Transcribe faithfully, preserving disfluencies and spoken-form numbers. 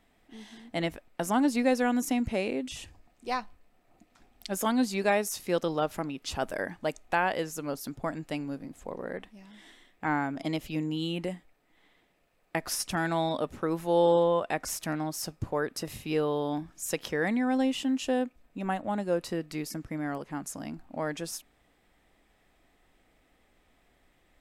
Mm-hmm. And if, as long as you guys are on the same page. Yeah. As long as you guys feel the love from each other, like that is the most important thing moving forward. Yeah. Um, and if you need external approval, external support to feel secure in your relationship, you might want to go to do some premarital counseling or just